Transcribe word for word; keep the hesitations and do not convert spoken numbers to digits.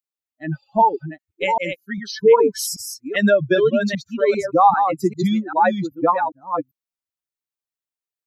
and hope and, and, and free choice yep. and the ability to praise God and to do life with God. God.